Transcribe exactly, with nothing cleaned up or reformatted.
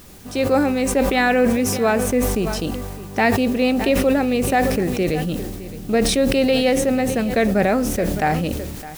बच्चे को हमेशा प्यार और विश्वास से सींचें ताकि प्रेम के फूल हमेशा खिलते रहें। बच्चों के लिए यह समय संकट भरा हो सकता है।